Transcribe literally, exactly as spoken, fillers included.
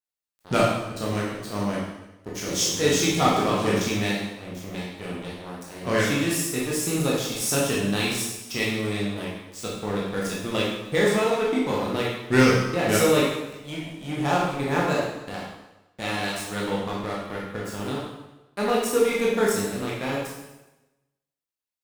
No, it's on my, it's on my bookshelf. She, she talked about what she meant when she meant doing it one time. Oh, yeah. She just, it just seems like she's such a nice, genuine, like, supportive person who, like, cares about other people. And, like, really? Yeah, yeah. So, like, you, you have, you have that, that badass rebel punk rock persona and, like, still be a good person. And, like, that's,